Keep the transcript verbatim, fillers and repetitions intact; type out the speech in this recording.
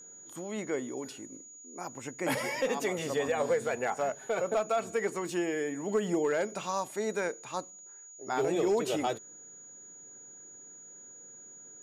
租一个游艇，那不是更简单吗？经济学家会算账。但但是这个东西，如果有人他非得他买了游艇。